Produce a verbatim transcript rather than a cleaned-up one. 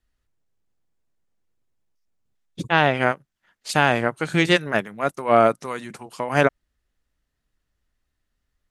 ใช่ครับใช่ครับก็คือเช่นหมายถึงว่าตัวตัว YouTube เขาให้